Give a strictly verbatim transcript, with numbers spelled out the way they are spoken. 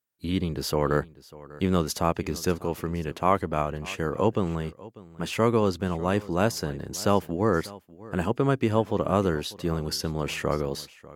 eating disorder. Even though this topic is difficult for me to talk about and share openly, my struggle has been a life lesson in self-worth, and I hope it might be helpful to others dealing with similar struggles.